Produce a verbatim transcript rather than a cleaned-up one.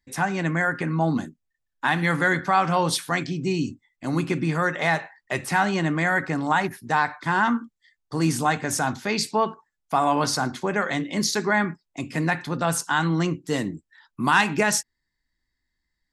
Italian-American moment. I'm your very proud host, Frankie D, and we can be heard at Italian American Life dot com. Please like us on Facebook, follow us on Twitter and Instagram, and connect with us on LinkedIn. My guest